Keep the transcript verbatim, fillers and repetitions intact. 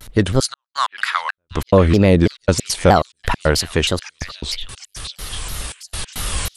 It was not long, however, before he made it as his fellow Paris officials.